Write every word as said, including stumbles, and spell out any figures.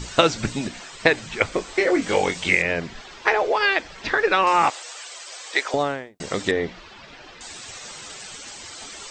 husband had joke. Here we go again. I don't want. Turn it off. Decline. Okay.